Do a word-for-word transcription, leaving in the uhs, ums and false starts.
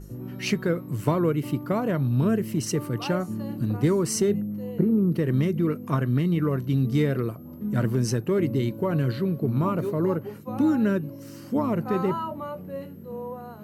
și că valorificarea mărfii se făcea îndeosebi prin intermediul armenilor din Gherla, iar vânzătorii de icoane ajung cu marfa lor până foarte de